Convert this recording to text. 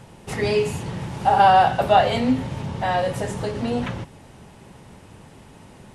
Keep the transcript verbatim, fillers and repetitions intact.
Creates uh, a button uh, that says click me.